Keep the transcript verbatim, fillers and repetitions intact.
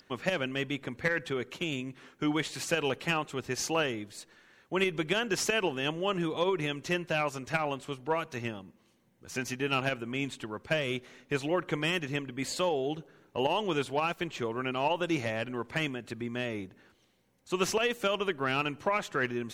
of heaven may be compared to a king who wished to settle accounts with his slaves. When he had begun to settle them, one who owed him ten thousand talents was brought to him. But since he did not have the means to repay, his Lord commanded him to be sold, along with his wife and children and all that he had, in repayment to be made. So the slave fell to the ground and prostrated